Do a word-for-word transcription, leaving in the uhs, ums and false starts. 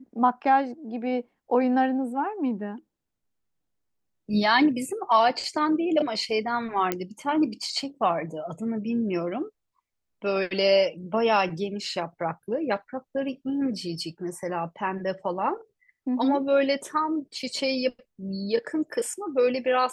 Makyaj gibi oyunlarınız var mıydı? Yani bizim ağaçtan değil ama şeyden vardı. Bir tane bir çiçek vardı. Adını bilmiyorum. Böyle bayağı geniş yapraklı. Yaprakları incecik mesela pembe falan. Hı hı. Ama böyle tam çiçeği yap- yakın kısmı böyle biraz